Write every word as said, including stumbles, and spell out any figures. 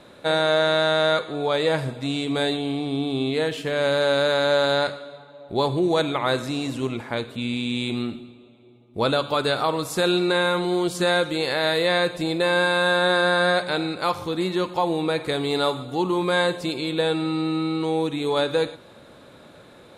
ويهدي من يشاء وهو العزيز الحكيم. ولقد أرسلنا موسى بآياتنا أن أخرج قومك من الظلمات إلى النور وذكر